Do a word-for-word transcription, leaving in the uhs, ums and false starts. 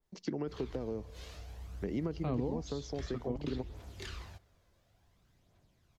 kilomètres par heure. Mais imaginez-moi ah bon cinq cent cinquante kilomètres.